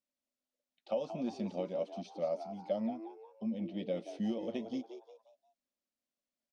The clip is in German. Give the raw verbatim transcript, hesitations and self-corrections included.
Tausende sind heute auf die Straße gegangen, um entweder für oder gegen